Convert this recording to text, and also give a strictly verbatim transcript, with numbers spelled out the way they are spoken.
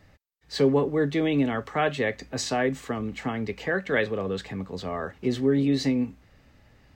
So what we're doing in our project, aside from trying to characterize what all those chemicals are, is we're using